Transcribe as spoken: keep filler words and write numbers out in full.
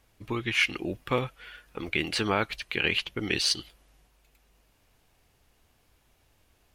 Brandenburgischen Oper am Gänsemarkt gerecht bemessen.